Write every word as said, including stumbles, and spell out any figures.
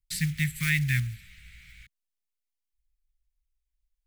simplify them.